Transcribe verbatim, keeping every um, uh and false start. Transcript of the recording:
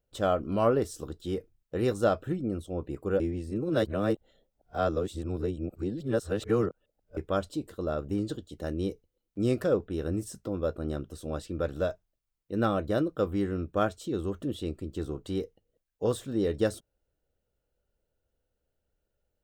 Char Marles Lgi, Riza Prin son Picura, Vizinuna Rai, Alosinula in Williams Rashur, a particular danger Gitani, Nienka Piranisiton Vatanyam to Sonwasimbarla. In our Yanka Virin Party, Zotun Shenkin Jizoti, Australia just